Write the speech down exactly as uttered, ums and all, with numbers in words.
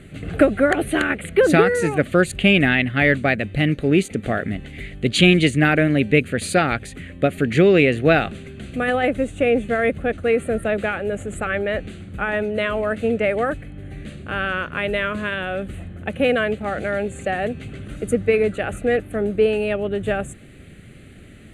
Go girl, Socks! Go Socks girl. is the first canine hired by the Penn Police Department. The change is not only big for Socks, but for Julie as well. My life has changed very quickly since I've gotten this assignment. I'm now working day work. Uh, I now have a canine partner instead. It's a big adjustment from being able to just